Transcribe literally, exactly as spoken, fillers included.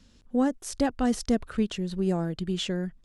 What step-by-step creatures we are, to be sure.